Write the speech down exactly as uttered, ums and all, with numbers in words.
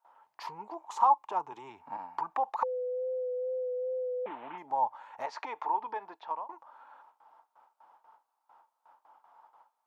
중국 사업자들이 음. 불법 우리 뭐 에스케이 브로드밴드처럼